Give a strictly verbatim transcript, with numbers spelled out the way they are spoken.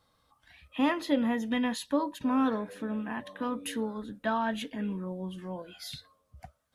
Hansen has been a spokesmodel for Matco Tools, Dodge and Rolls-Royce.